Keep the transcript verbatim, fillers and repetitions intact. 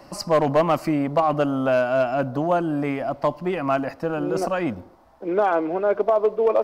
ربما في بعض الدول للتطبيع مع الاحتلال الإسرائيلي. نعم، هناك بعض الدول